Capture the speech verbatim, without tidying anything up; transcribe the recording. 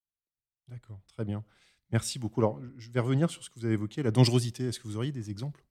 D'accord, très bien. Merci beaucoup. Alors, je vais revenir sur ce que vous avez évoqué, la dangerosité. Est-ce que vous auriez des exemples?